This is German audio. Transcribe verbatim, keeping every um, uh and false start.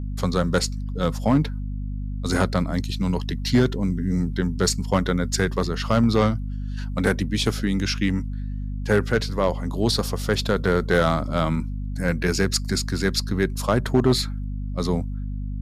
von seinem besten äh, Freund. Also er hat dann eigentlich nur noch diktiert und ihm, dem besten Freund dann erzählt, was er schreiben soll. Und er hat die Bücher für ihn geschrieben. Terry Pratchett war auch ein großer Verfechter der, der, ähm, der, der, selbst, des selbstgewählten Freitodes. Also